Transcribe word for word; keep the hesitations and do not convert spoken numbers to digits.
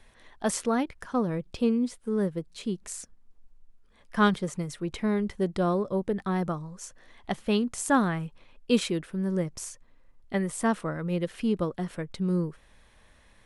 A slight color tinged the livid cheeks. Consciousness returned to the dull, open eyeballs. A faint sigh issued from the lips, and the sufferer made a feeble effort to move.